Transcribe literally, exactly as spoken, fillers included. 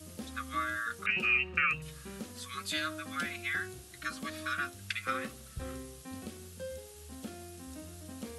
the wire underneath. So once you have the wire here, because we fed it behind,